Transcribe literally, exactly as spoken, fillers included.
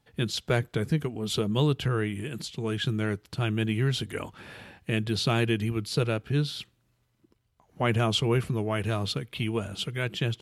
inspect, I think it was a military installation there at the time many years ago, and decided he would set up his White House away from the White House at Key West. So I got a chance to